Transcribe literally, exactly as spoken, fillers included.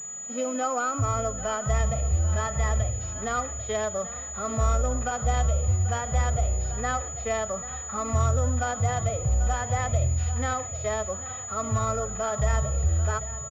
You know I'm all about that bass, about that bass, no trouble. I'm all about that bass, about that bass, no trouble. I'm all about that bass, about that bass, no trouble. I'm all about that bass, about